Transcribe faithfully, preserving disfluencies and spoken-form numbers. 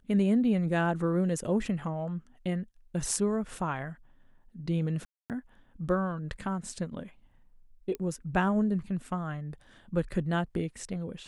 In the Indian god Varuna's ocean home, an asura fire, demon fire, burned constantly. It was bound and confined, but could not be extinguished.